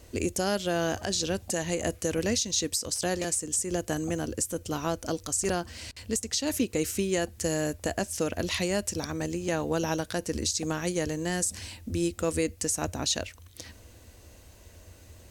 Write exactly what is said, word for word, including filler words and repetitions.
الإطار أجرت هيئة ريليشنشيبس أستراليا سلسلة من الاستطلاعات القصيرة لاستكشاف كيفية تأثر الحياة العملية والعلاقات الاجتماعية للناس بكوفيد تسعة عشر.